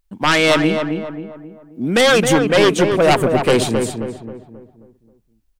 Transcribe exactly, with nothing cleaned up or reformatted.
Miami, major, major playoff implications.